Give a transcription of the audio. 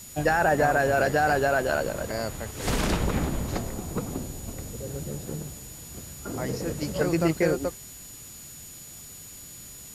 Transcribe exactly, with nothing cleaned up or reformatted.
जा रहा जा रहा जा रहा जा रहा जा रहा जा रहा जा रहा ऐसे दिखे उतर के तो